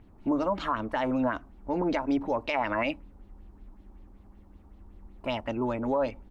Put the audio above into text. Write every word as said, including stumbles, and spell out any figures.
มึงก็ต้องถามใจมึงอะว่ามึงอยากมีผัวแก่ไหมแก่แต่รวยนะเว้ย